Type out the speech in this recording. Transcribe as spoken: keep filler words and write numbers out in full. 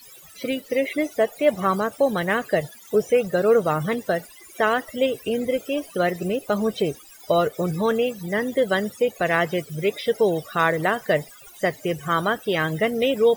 श्री कृष्ण सत्यभामा को मनाकर उसे गरुड़ वाहन पर साथ ले इंद्र के स्वर्ग में पहुँचे और उन्होंने नंदवन से पराजित वृक्ष को उखाड़ लाकर सत्यभामा के आंगन में रो